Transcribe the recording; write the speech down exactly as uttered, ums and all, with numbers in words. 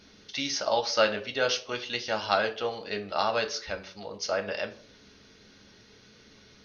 Stieß auch seine widersprüchliche Haltung in Arbeitskämpfen und seine